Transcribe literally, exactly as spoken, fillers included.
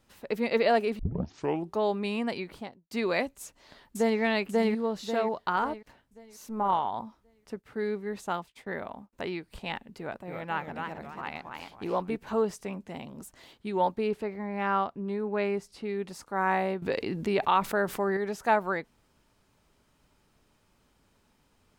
if you if, like if you goal mean that you can't do it, then you're gonna then you will show up small to prove yourself true that you can't do it, that you're not gonna get a client. You won't be posting things. You won't be figuring out new ways to describe the offer for your discovery.